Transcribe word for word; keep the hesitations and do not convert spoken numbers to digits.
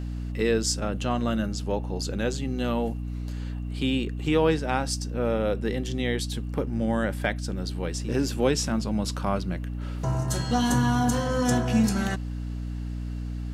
is uh, John Lennon's vocals, and as you know, he he always asked uh, the engineers to put more effects on his voice. His voice sounds almost cosmic.